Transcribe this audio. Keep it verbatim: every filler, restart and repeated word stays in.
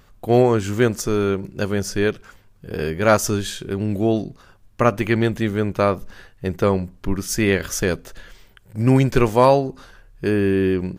com a Juventus a, a vencer, uh, graças a um golo praticamente inventado então por C R sete. No intervalo, uh,